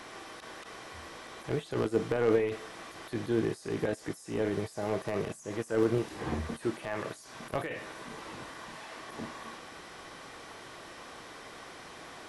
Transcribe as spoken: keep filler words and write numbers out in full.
I wish there was a better way to do this so you guys could see everything simultaneously. I guess I would need two cameras. Okay.